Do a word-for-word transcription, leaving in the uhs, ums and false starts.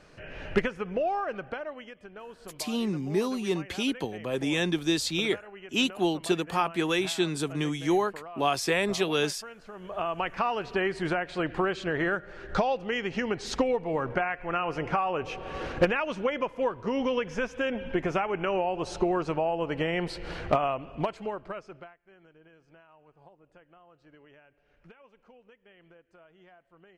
Because the more and the better we get to know somebody, fifteen million people by the end of this year, equal to the populations of New York, Los Angeles. Uh, my friends from uh, my college days, who's actually a parishioner here, called me the human scoreboard back when I was in college. And that was way before Google existed, because I would know all the scores of all of the games. Um, much more impressive back then than it is now with all the technology that we had. But that was a cool nickname that uh, he had for me.